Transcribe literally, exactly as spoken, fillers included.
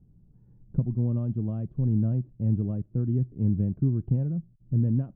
A couple going on July twenty-ninth and July thirtieth in Vancouver, Canada. And then not